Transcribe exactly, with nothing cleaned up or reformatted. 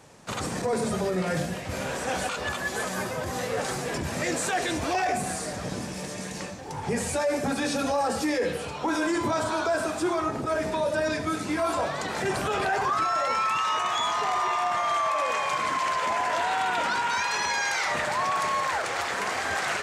Process of elimination. In second place, his same position last year, with a new personal best of two hundred thirty-four daily boots Gyoza. It's the Megatron!